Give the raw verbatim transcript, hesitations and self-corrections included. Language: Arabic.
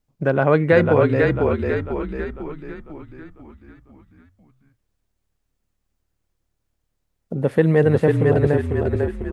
ده القهوجي جايبه ولا ايه؟ ده فيلم ايه ده؟ انا شايف فيلم اجنبي.